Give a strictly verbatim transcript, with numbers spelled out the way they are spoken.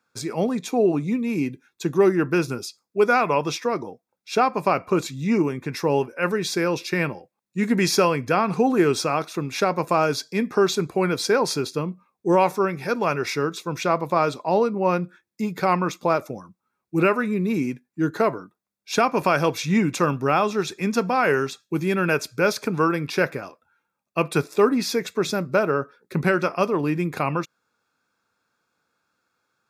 is the only tool you need to grow your business without all the struggle. Shopify puts you in control of every sales channel. You could be selling Don Julio socks from Shopify's in-person point-of-sale system or offering headliner shirts from Shopify's all-in-one e-commerce platform. Whatever you need, you're covered. Shopify helps you turn browsers into buyers with the internet's best converting checkout, up to thirty-six percent better compared to other leading commerce.